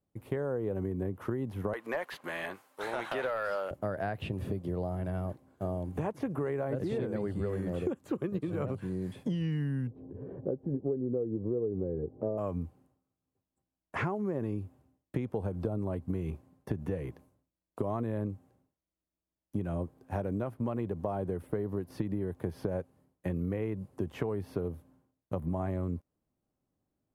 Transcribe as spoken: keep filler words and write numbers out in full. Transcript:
carry, and I mean, then Creed's right next, man. When we get our uh, our action figure line out, um, that's a great idea. That's when we really made it. That's when you know huge. huge. That's when you know you've really made it. Um, how many people have done like me to date? Gone in, you know, had enough money to buy their favorite C D or cassette, and made the choice of of my own